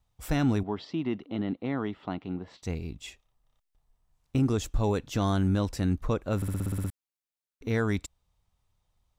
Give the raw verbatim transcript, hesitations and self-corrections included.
family were seated in an eyrie flanking the stage. English poet John Milton put a eyrie